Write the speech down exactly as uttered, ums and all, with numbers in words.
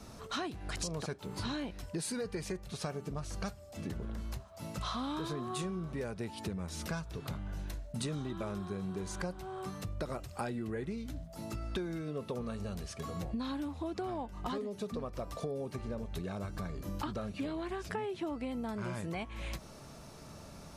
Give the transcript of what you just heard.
はい、カチッとそのセットです、はい、で全てセットされてますかっていうこと。は要するに準備はできてますかとか、準備万全ですか、だから Are you ready? というのと同じなんですけども。なるほど、はい、それのちょっとまた口語的なもっと柔らかい普段表現ですね。柔らかい表現なんですね、はい。